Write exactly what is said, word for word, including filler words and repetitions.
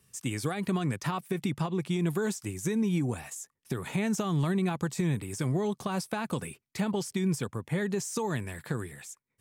is ranked among the top fifty public universities in the U S Through hands-on learning opportunities and world-class faculty, Temple students are prepared to soar in their careers.